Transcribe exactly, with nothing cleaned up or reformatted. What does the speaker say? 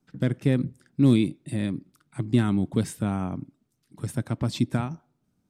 perché noi eh, abbiamo questa, questa capacità